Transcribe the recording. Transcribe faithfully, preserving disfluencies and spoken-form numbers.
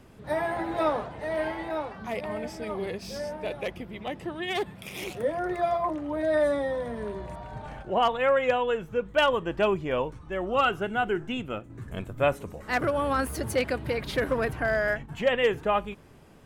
Ariel, Ariel. I honestly wish that that could be my career. Ariel wins. While Ariel is the belle of the dojo, there was another diva at the festival. Everyone wants to take a picture with her. Jen is talking